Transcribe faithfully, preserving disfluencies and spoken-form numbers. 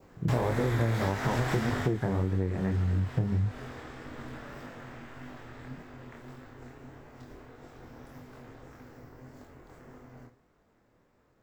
บอกว่าเรื่องเรื่องเราเขาก็ไม่คุยกับเราเลยอะไรอย่างนี้ใช่ไหม